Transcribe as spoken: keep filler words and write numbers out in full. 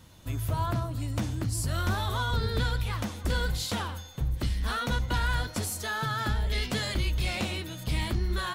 We follow you, so look out, look sharp. I'm about to start a dirty game of cat and mouse.